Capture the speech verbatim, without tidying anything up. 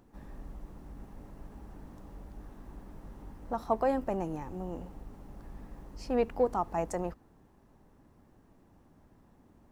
แล้วเขาก็ยังเป็นอย่างเงี้ยมึงชีวิตกูต่อไปจะมี